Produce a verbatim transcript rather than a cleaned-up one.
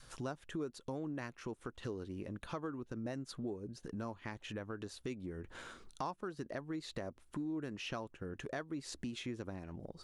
Left to its own natural fertility and covered with immense woods that no hatchet ever disfigured, offers at every step food and shelter to every species of animals.